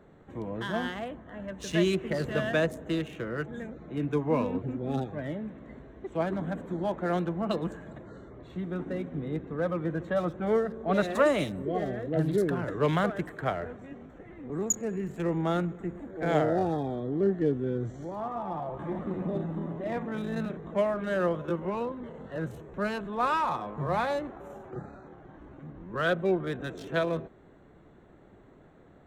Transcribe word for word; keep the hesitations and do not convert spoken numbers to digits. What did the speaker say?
I, I have the she best has the best t-shirt in the world. Wow. Right? So I don't have to walk around the world. She will take me to Rebel with the Cello tour on yes. a train. Wow, and this car, romantic car. Look at this romantic car. Wow, look at this. Wow, we can go to every little corner of the world and spread love, right? Rebel with the Cello